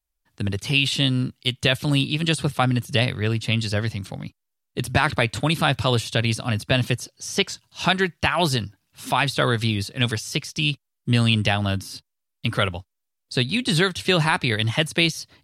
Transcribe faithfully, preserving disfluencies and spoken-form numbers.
the meditation, it definitely, even just with five minutes a day, it really changes everything for me. It's backed by twenty-five published studies on its benefits, six hundred thousand five-star reviews, and over sixty million downloads. Incredible. So you deserve to feel happier, and Headspace